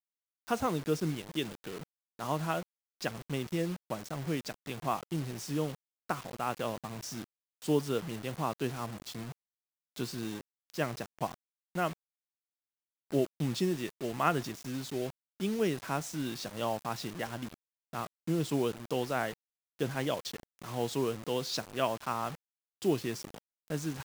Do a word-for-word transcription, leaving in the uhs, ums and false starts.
他唱的歌是缅甸的歌，然后他讲每天晚上会讲电话，并且是用大吼大叫的方式说着缅甸话对他母亲就是这样讲话。那我母亲的解我妈的解释是说，因为他是想要发泄压力，那因为所有人都在跟他要钱，然后所有人都想要他做些什么，但是